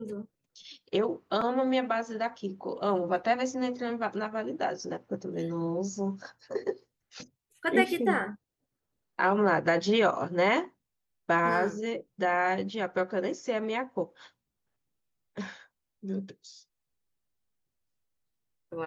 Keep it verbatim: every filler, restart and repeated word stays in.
Eu amo a minha base da Kiko. Amo. Vou até ver se não entra na na validade, né? Porque eu também não uso. Quanto é que Enfim. tá? Vamos lá, da Dior, né? Ah, Base da Dior. Pior que eu nem sei a minha cor. Meu Deus. eu